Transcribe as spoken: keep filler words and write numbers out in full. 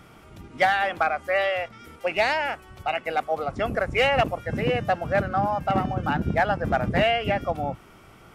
ya embaracé, pues ya, para que la población creciera, porque sí, estas mujeres no estaban muy mal. Ya las embaracé, ya como